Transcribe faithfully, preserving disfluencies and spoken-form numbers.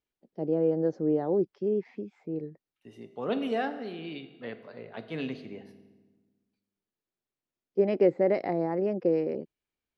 Estaría viviendo su vida. Uy, qué difícil. Sí, sí. Por un día y, eh, p eh, ¿a quién elegirías? Tiene que ser, eh, alguien que